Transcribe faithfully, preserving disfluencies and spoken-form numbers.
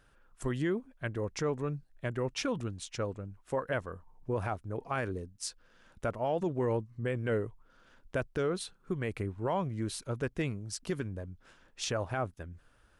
For you and your children and your children's children forever will have no eyelids, that all the world may know that those who make a wrong use of the things given them shall have them.